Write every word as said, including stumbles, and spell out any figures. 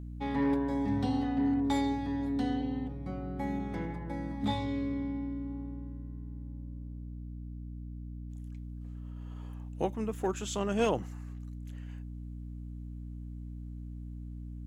Welcome to Fortress on a Hill.